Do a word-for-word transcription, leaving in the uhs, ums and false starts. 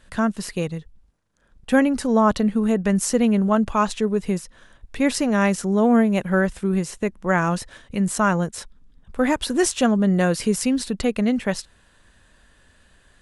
confiscated. Turning to Lawton, who had been sitting in one posture with his piercing eyes lowering at her through his thick brows, in silence, "Perhaps this gentleman knows. He seems to take an interest."